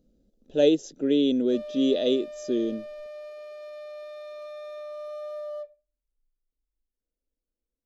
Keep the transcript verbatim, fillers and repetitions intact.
Place green with g eight soon.